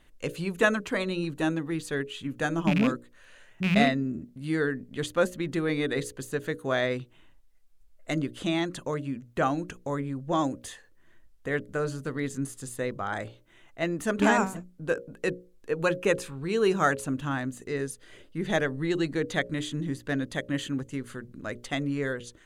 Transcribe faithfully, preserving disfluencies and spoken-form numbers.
If you've done the training, you've done the research, you've done the homework, mm-hmm. and you're you're supposed to be doing it a specific way, and you can't or you don't or you won't, there those are the reasons to say bye. And sometimes yeah. the it, it what gets really hard sometimes is you've had a really good technician who's been a technician with you for like ten years